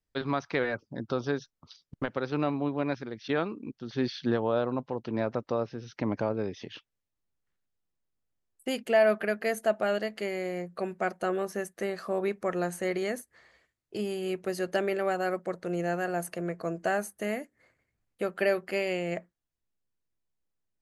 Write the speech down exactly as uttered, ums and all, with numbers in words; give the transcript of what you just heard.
es más que ver. Entonces, me parece una muy buena selección. Entonces, le voy a dar una oportunidad a todas esas que me acabas de decir. Sí, claro, creo que está padre que compartamos este hobby por las series y pues yo también le voy a dar oportunidad a las que me contaste. Yo creo que